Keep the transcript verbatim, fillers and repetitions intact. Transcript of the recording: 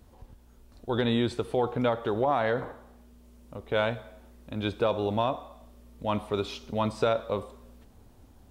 we're going to use the four conductor wire, okay, and just double them up. One for the sh one set of